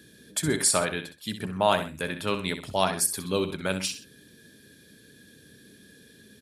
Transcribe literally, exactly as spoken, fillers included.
Too excited, keep in mind that it only applies to low dimension.